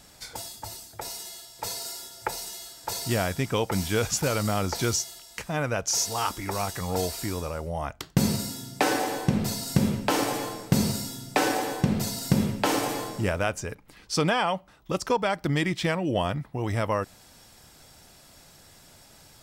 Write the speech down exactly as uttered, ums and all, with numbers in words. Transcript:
Yeah, I think open just that amount is just kind of that sloppy rock and roll feel that I want. Yeah, that's it. So now, let's go back to MIDI channel one, where we have our